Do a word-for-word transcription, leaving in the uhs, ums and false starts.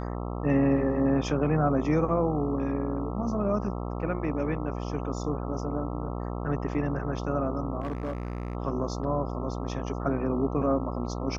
آه، شغالين على جيرا، و- ومعظم الوقت الكلام بيبقى بينا في الشركة الصبح مثلا. احنا متفقين ان احنا نشتغل على ده النهاردة، خلصناه خلاص مش هنشوف حاجة غير بكرة، ما خلصناهوش